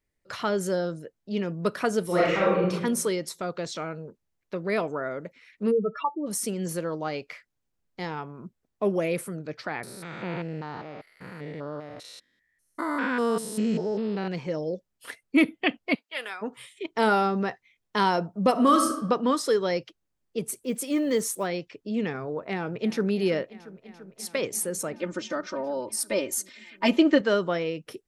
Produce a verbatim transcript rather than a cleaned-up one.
because of, you know, because of like how intensely it's focused on the railroad. I mean, we have a couple of scenes that are like um away from the track on the hill, you know, um uh but most but mostly like it's it's in this like, you know, um intermediate inter, inter, space, this like infrastructural space. I think that the like